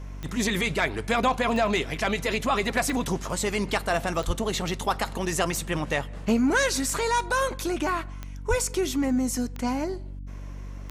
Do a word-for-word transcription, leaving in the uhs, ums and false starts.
Les plus élevés gagnent. Le perdant perd une armée. Réclamez le territoire et déplacez vos troupes. Recevez une carte à la fin de votre tour et changez trois cartes contre des armées supplémentaires. Et moi, je serai la banque, les gars. Où est-ce que je mets mes hôtels?